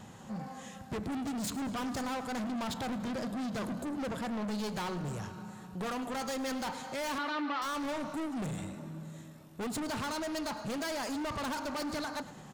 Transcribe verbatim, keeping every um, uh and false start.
पेपुन दिन school balm चलाव करना हनी मास्टर दीड़ अगुईदा उकुब में बखर नोडे ये दाल मिया गरम करा दे मेंदा ए हराम बा आम हो उकुब में उन समय हराम में मेंदा हेंदा या इनमा पढ़ा तो बन चला